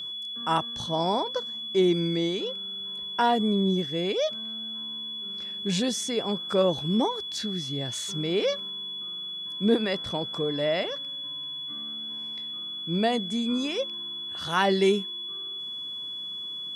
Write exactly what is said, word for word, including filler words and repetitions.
Apprendre, aimer, admirer. Je sais encore m'enthousiasmer, me mettre en colère, m'indigner, râler.